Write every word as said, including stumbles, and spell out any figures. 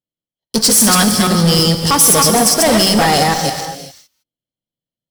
It's just non-humanly possible. So that's what I mean by